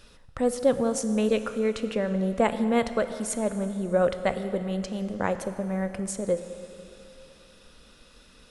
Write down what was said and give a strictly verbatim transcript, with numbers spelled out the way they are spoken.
President Wilson made it clear to Germany that he meant what he said when he wrote that he would maintain the rights of American citizens.